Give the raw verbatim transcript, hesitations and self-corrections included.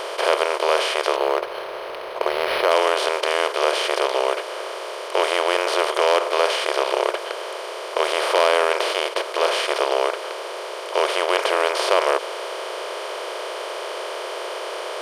Heaven bless ye the Lord. O ye showers and dew, bless ye the Lord. O ye winds of God, bless ye the Lord. O ye fire and heat, bless ye the Lord. O ye winter and summer,